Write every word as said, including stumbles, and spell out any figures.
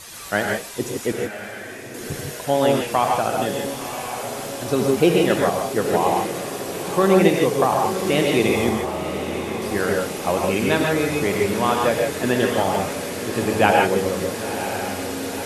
right? It's, it's calling prop.new. And so it's taking your prop, your prop, turning it into a prop, instantiating a new prop. You're allocating memory, creating a new object, and then you're calling, which is exactly what you're doing.